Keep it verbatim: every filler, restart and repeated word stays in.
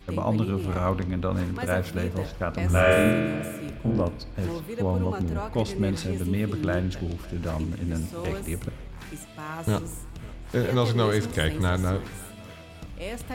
We hebben andere verhoudingen dan in het bedrijfsleven als het gaat om leiding. Omdat het gewoon wat meer kost. Mensen hebben meer begeleidingsbehoeften dan in een regulier bedrijf. Ja. En als ik nou even kijk naar... naar